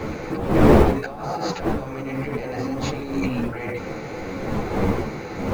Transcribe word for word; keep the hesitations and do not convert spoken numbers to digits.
The system dominated and essentially ill-bred.